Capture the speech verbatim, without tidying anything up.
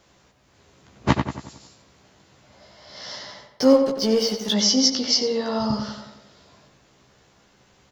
топ десять российских сериалов